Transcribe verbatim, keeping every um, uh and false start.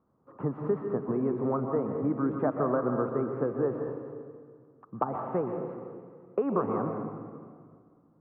Consistently, it's one thing. Hebrews chapter eleven, verse eight says this, by faith, Abraham